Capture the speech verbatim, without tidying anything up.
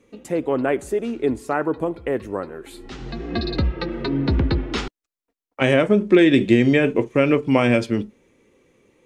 take on Night City in Cyberpunk Edgerunners. I haven't played the game yet. A friend of mine has been